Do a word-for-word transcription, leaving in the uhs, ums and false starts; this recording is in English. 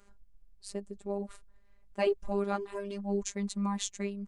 said the dwarf. They poured unholy water into my stream,